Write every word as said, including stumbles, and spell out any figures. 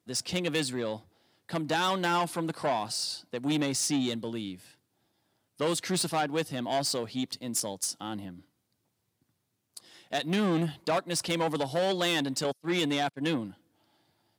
this King of Israel, come down now from the cross that we may see and believe. Those crucified with him also heaped insults on him. At noon, darkness came over the whole land until three in the afternoon.